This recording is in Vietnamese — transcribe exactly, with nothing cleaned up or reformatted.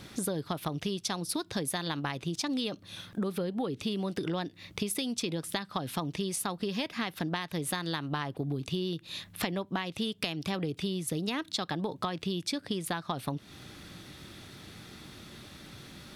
Rời khỏi phòng thi trong suốt thời gian làm bài thi trắc nghiệm. Đối với buổi thi môn tự luận, thí sinh chỉ được ra khỏi phòng thi sau khi hết hai phần ba thời gian làm bài của buổi thi. Phải nộp bài thi kèm theo đề thi, giấy nháp cho cán bộ coi thi trước khi ra khỏi phòng thi.